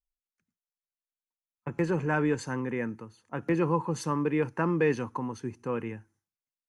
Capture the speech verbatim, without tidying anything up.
Aquellos labios sangrientos, aquellos ojos sombríos tan bellos como su historia.